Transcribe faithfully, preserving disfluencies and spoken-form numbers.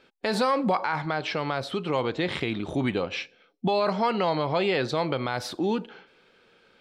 عظام با احمد شاه مسعود رابطه خیلی خوبی داشت. بارها نامه‌های عظام به مسعود